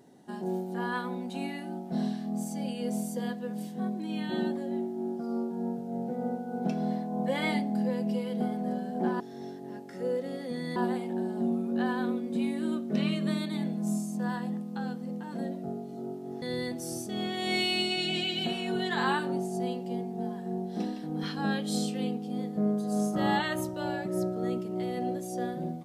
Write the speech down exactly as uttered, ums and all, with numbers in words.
I found you, see you separate from the others, bent crooked in the eye. I couldn't hide around you, bathing in the sight of the others, and say when I was sinking, my, my heart shrinking, just as sparks blinking in the sun.